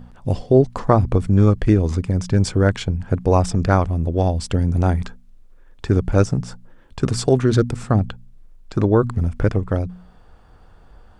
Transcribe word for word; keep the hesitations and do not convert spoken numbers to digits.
A whole crop of new appeals against insurrection had blossomed out on the walls during the night. To the peasants, to the soldiers at the front, to the workmen of Petrograd.